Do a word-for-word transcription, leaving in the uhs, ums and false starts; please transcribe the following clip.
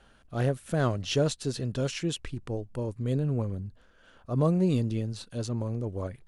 I have found just as industrious people, both men and women, among the Indians as among the white.